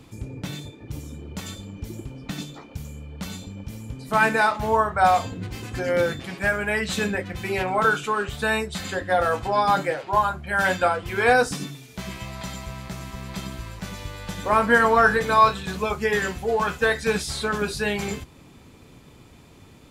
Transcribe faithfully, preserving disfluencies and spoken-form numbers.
To find out more about the contamination that can be in water storage tanks, check out our blog at ron perrin dot U S. Ron Perrin Water Technologies is located in Fort Worth, Texas, servicing